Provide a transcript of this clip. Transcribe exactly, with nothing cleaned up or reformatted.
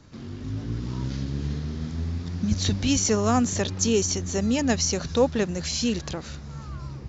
мицубиси лансер десять замена всех топливных фильтров